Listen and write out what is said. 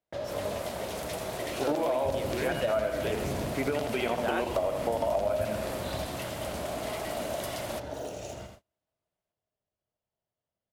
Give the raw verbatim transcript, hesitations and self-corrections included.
Throughout the entire day, we will be on the lookout for our enemies.